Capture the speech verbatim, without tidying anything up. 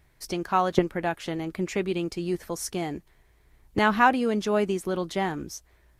boosting collagen production and contributing to youthful skin. Now, how do you enjoy these little gems?